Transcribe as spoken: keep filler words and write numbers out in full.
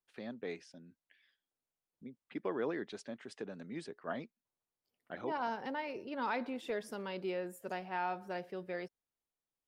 fan base. And I mean, people really are just interested in the music, right? I hope. Yeah. And I, you know, I do share some ideas that I have that I feel very